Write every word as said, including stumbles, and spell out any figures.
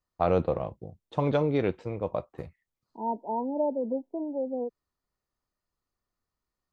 다르더라고. 청정기를 튼 것 같아. 아, 아무래도 높은 곳에